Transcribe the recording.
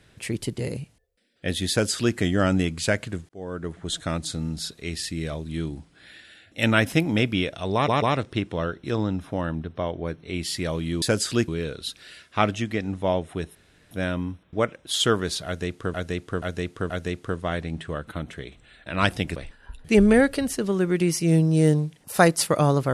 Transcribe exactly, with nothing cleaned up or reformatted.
today. As you said, Salika, you're on the executive board of Wisconsin's A C L U. And I think maybe a lot, a lot of people are ill-informed about what A C L U said Salika is. How did you get involved with them? What service are they are they are they are they providing to our country? And I think the American Civil Liberties Union fights for all of our